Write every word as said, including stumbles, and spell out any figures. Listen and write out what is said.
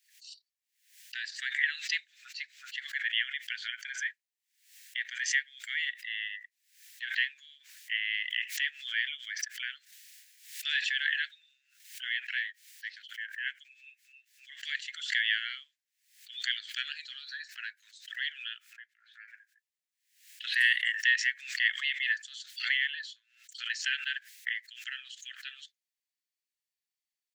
Entonces fue que era un tipo, un chico, un chico que tenía una impresora tres D. Y después decía como que, oye, eh, yo tengo eh, este modelo o este plano. No, de hecho era, era como, lo vi en Reddit, de casualidad, era como un, un grupo de chicos que había dado como que los planos y todos los detalles para construir una, una impresora tres D. Entonces él te decía como que, oye, mira, estos rieles son, son estándar, eh, cómpralos, córtalos.